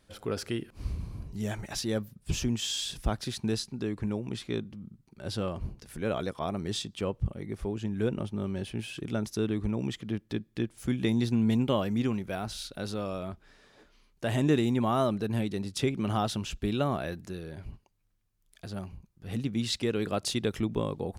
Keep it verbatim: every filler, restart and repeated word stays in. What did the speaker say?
skulle der ske? Ja, altså jeg synes faktisk næsten det økonomiske, altså det følger da aldrig rart at miste sit job og ikke få sin løn og sådan noget, men jeg synes et eller andet sted det økonomiske, det, det, det fyldte egentlig sådan mindre i mit univers. Altså der handlede det egentlig meget om den her identitet, man har som spiller, at øh, altså heldigvis sker det jo ikke ret tit, at klubber går